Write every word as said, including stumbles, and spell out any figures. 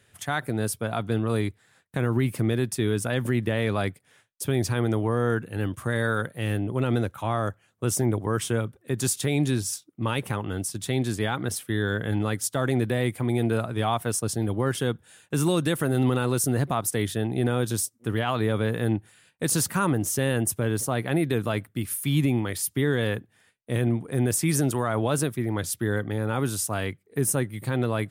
tracking this, but I've been really kind of recommitted to is every day, like spending time in the Word and in prayer. And when I'm in the car listening to worship, it just changes my countenance. It changes the atmosphere. And like starting the day, coming into the office, listening to worship is a little different than when I listen to the hip hop station. You know, it's just the reality of it. And it's just common sense, but it's like, I need to like be feeding my spirit. And in the seasons where I wasn't feeding my spirit, man, I was just like, it's like you kind of like